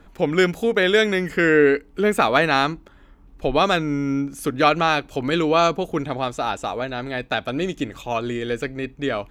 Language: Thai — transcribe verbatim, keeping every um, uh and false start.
ผมลืมพูดไปเรื่องนึงคือเรื่องสระว่ายน้ำผมว่ามันสุดยอดมากผมไม่รู้ว่าพวกคุณทำความสะอาดสระว่ายน้ำไงแต่มันไม่มีกลิ่นคลอรีนเลยสักนิดเดียว